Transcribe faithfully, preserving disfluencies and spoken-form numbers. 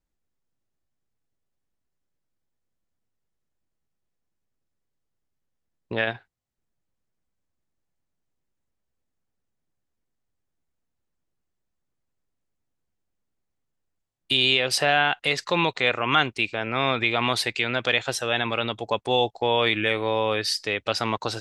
Ya. Y, o sea, es como que romántica, ¿no? Digamos eh, que una pareja se va enamorando poco a poco y luego, este, pasan más cosas